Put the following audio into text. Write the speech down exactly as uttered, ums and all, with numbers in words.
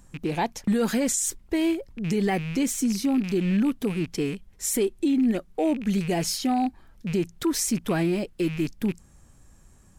Pirate, le respect de la décision de l'autorité, c'est une obligation de tout citoyen et de tout